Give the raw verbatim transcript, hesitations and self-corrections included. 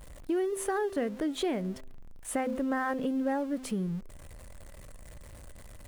"You insulted the gent," said the man in velveteen.